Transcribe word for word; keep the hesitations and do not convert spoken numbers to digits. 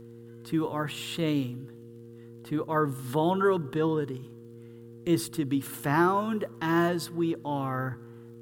to our shame, to our vulnerability, is to be found as we are